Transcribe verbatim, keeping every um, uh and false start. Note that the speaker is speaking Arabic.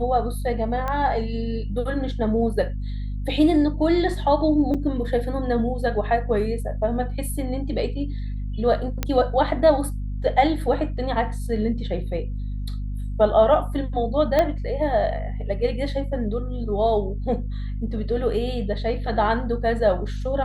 هو بصوا يا جماعة ال- دول مش نموذج، في حين ان كل اصحابه ممكن يبقوا شايفينهم نموذج وحاجة كويسة. فاهمة؟ تحسي ان انت بقيتي الو... انت و- واحدة وسط ألف واحد تاني عكس اللي انت شايفاه. فالآراء في الموضوع ده بتلاقيها الأجيال الجديدة شايفة ان دول واو. انتوا بتقولوا ايه؟ ده شايفة ده عنده كذا والشهرة